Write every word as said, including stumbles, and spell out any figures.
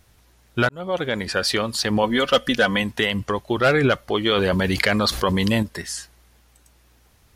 La nueva organización se movió rápidamente en procurar el apoyo de americanos prominentes.